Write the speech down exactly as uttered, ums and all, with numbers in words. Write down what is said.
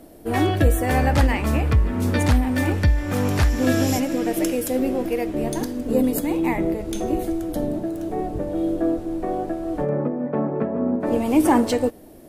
हम केसर वाला बनाएंगे। इसमें हमने दूध में मैंने थोड़ा सा केसर भी भिगो के रख दिया था, ये हम इसमें ऐड कर देंगे। ये मैंने सांचे को